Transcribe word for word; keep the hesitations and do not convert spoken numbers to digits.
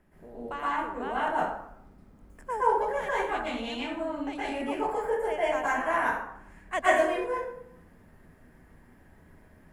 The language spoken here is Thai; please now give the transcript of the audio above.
ป้าหรือว่าแบบเขาก็ไม่เคยทำอย่างนี้ไงมึงแต่อยู่ดีเขาก็ขึ้นสเตตัสอ่ะอาจจะมีเพื่อน